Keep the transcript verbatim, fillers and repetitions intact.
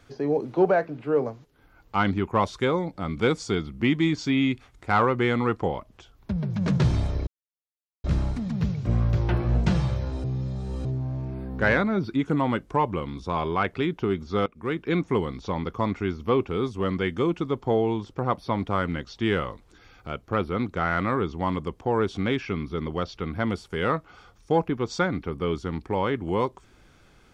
They won't go back and drill them. I'm Hugh Crosskill, and this is B B C Caribbean Report. Guyana's economic problems are likely to exert great influence on the country's voters when they go to the polls perhaps sometime next year. At present, Guyana is one of the poorest nations in the Western Hemisphere. forty percent of those employed work